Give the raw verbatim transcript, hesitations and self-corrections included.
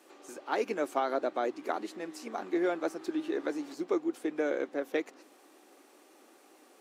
Es sind eigene Fahrer dabei, die gar nicht einem Team angehören, was natürlich, was ich super gut finde, perfekt.